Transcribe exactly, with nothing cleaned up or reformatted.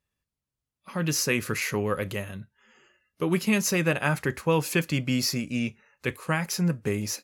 Hard to say for sure again, but we can't say that after twelve fifty B C E, the cracks in the base